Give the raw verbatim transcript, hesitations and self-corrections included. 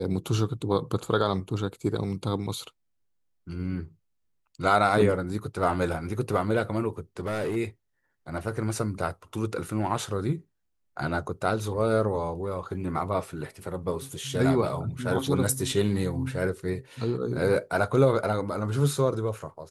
متوشة كنت ب- بتفرج على متوشة كتير أوي منتخب مصر. امم لا انا ايوه، انا دي كنت بعملها، انا دي كنت بعملها كمان. وكنت بقى ايه، انا فاكر مثلا بتاعت بطولة ألفين وعشرة دي، انا كنت عيل صغير وابويا واخدني معاه بقى في الاحتفالات بقى وسط الشارع أيوة بقى ومش عارف، والناس ألفين وعشرة. تشيلني ومش عارف ايه. أيوة أيوة. آه، انا كل ما انا انا بشوف الصور دي بفرح.